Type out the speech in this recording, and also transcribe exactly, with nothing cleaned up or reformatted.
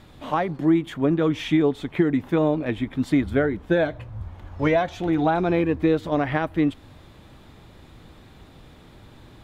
high breach window shield security film. As you can see, it's very thick. We actually laminated this on a half inch